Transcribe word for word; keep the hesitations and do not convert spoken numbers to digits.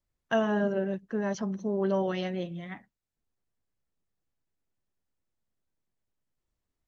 เออเกลือชมพูโรยอะไรอย่างเงี้ย